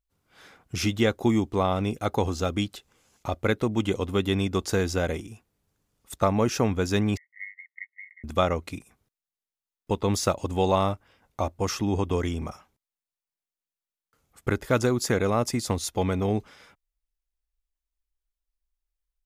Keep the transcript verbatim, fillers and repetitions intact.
Židia kujú plány, ako ho zabiť, a preto bude odvedený do Cézarei. V tamojšom väzení dva roky. Potom sa odvolá a pošlú ho do Ríma. V predchádzajúcej relácii som spomenul,